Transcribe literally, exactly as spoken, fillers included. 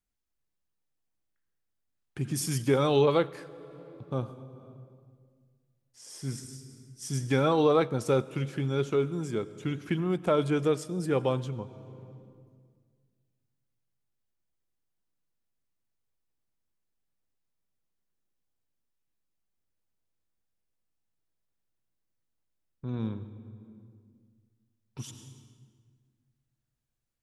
Peki siz genel olarak ha, siz siz genel olarak mesela Türk filmleri söylediniz ya. Türk filmi mi tercih edersiniz yabancı mı? Hmm. Bu,